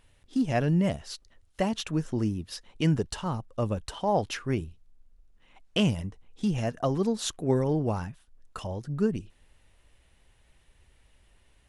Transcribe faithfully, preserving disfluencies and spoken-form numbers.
He had a nest thatched with leaves in the top of a tall tree. And he had a little squirrel wife called Goody.